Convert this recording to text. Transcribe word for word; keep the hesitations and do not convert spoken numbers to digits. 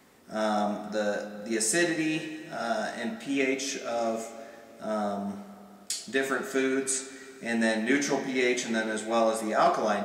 Um, the, the acidity uh, and pH of um, different foods, and then neutral pH, and then as well as the alkaline